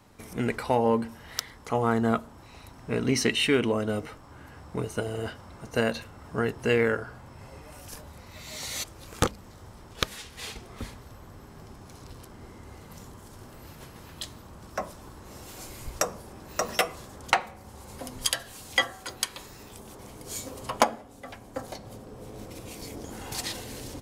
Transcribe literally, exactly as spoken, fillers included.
in the cog to line up. At least it should line up with, uh, with that right there.